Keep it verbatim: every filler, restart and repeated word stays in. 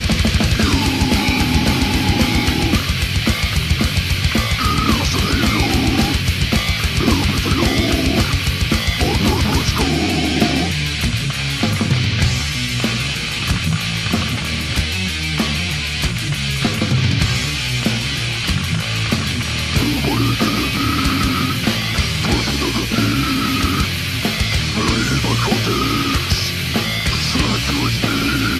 Context, set with me.